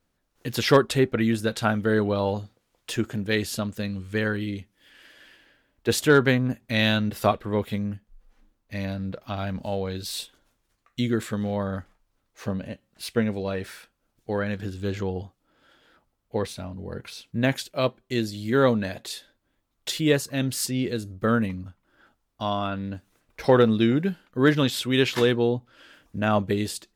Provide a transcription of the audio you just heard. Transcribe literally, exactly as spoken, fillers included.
it's a short tape, but I used that time very well to convey something very disturbing and thought-provoking, and I'm always eager for more from Spring of Life or any of his visual or sound works. Next up is Euronet. T S M C is Burning on Tordenlud, originally Swedish label, now based